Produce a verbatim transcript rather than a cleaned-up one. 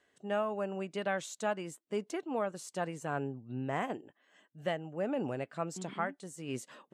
No, when we did our studies, they did more of the studies on men than women when it comes to mm-hmm. heart disease.